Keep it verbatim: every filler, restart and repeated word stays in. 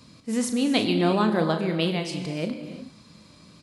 Does this mean that you no longer love your mate as you did?